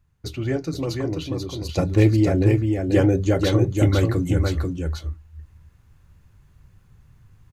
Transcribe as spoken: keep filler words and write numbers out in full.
Estudiantes más conocidos están Debbie Allen, Janet Jackson y Michael Jackson.